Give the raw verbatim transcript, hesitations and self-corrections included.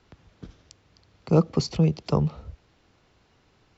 как построить дом